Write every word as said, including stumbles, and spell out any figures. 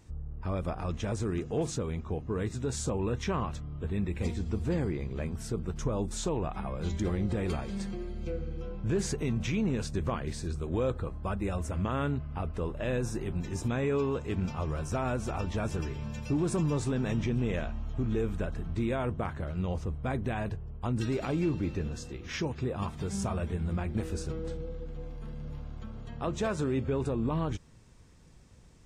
However, Al-Jazari also incorporated a solar chart that indicated the varying lengths of the twelve solar hours during daylight. This ingenious device is the work of Badi al-Zaman Abdul-Ez ibn Ismail ibn al-Razaz al-Jazari, who was a Muslim engineer who lived at Diyarbakir north of Baghdad under the Ayyubi dynasty shortly after Saladin the Magnificent. Al-Jazari built a large